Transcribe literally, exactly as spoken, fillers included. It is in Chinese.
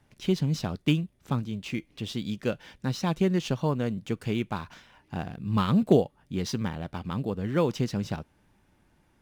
切成小丁放进去，这是一个。那夏天的时候呢，你就可以把呃芒果也是买来，把芒果的肉切成小